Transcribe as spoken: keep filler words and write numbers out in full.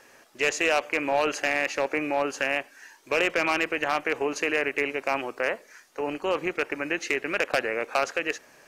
जैसे आपके मॉल्स हैं, शॉपिंग मॉल्स हैं, बड़े पैमाने पे जहाँ पे होलसेल या रिटेल का काम होता है, तो उनको अभी प्रतिबंधित क्षेत्र में रखा जाएगा। खासकर जैसे